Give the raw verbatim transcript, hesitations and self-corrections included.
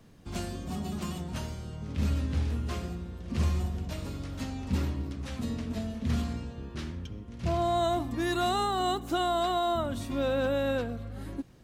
Ah bir ateş ver